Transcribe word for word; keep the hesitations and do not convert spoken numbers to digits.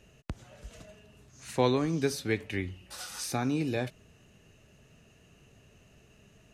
Following this victory, Sunny left